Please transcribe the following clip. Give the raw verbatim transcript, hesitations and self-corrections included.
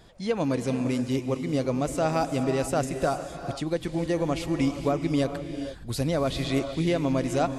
yiyamamariza mu murenge wa Rwimiyaga mu masaha ya mbere ya saa sita ku kibuga cy'urwunge rw'amashuri rwa Rwimiyaga. Gusa ntiyabashije kuhiyamamariza